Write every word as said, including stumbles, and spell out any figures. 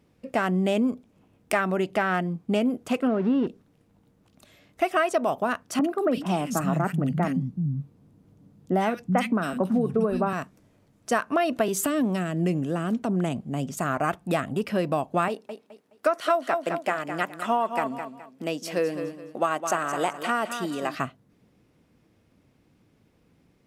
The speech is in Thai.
การเน้นการบริการเน้นเทคโนโลยีคล้ายๆจะบอกว่าฉันก็ไม่แพ้สหรัฐเหมือนกันแล้วแจ็คหม่าก็พูดด้วยว่าจะไม่ไปสร้างงานหนึ่งล้านตำแหน่งในสหรัฐอย่างที่เคยบอกไว้ก็เท่ากับเป็นการงัดข้อกันในเชิงวาจาและท่าทีล่ะค่ะ